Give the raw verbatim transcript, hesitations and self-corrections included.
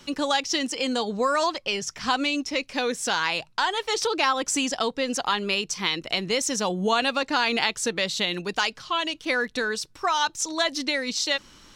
collections in the world is coming to Kosai. Unofficial Galaxies opens on May tenth, and this is a one-of-a-kind exhibition with iconic characters, props, legendary ships,